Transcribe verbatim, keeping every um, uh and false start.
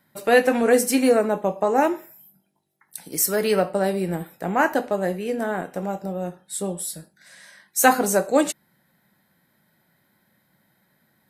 Поэтому разделила напополам и сварила половину томата, половина томатного соуса. Сахар закончился.